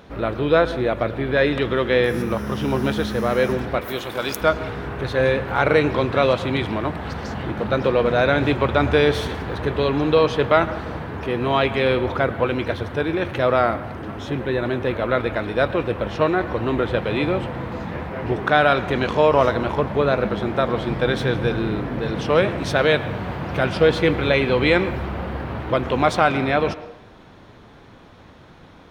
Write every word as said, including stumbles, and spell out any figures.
las dudas y a partir de ahí yo creo que en los próximos meses se va a ver un Partido Socialista que se ha reencontrado a sí mismo, ¿no? Y por tanto lo verdaderamente importante es, es que todo el mundo sepa que no hay que buscar polémicas estériles, que ahora simple y llanamente hay que hablar de candidatos, de personas con nombres y apellidos, buscar al que mejor o a la que mejor pueda representar los intereses del, del P S O E y saber que al P S O E siempre le ha ido bien cuanto más alineados